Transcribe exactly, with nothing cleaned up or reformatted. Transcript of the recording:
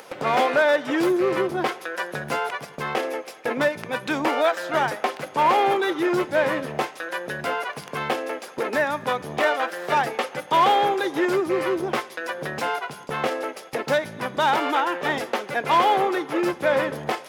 Only you can make me do what's right. Only you, baby, will never get a fight. Only you can take me by my hand, and only you, baby,